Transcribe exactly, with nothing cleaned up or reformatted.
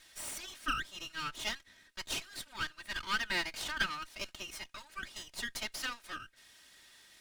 safer heating option, but choose one with an automatic shutoff in case it overheats or tips over.